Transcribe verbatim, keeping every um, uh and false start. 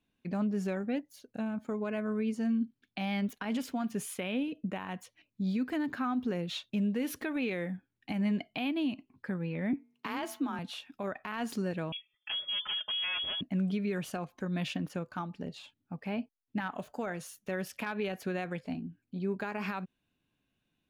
I don't deserve it uh, for whatever reason. And I just want to say that you can accomplish in this career and in any career as much or as little, and give yourself permission to accomplish. Okay? Now, of course, there's caveats with everything. You got to have